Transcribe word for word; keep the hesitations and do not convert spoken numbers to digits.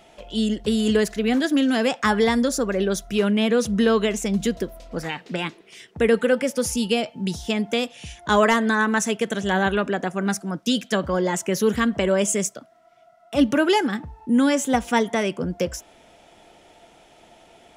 Y, y lo escribió en dos mil nueve hablando sobre los pioneros bloggers en YouTube. O sea, vean. Pero creo que esto sigue vigente. Ahora nada más hay que trasladarlo a plataformas como TikTok o las que surjan, pero es esto. El problema no es la falta de contexto.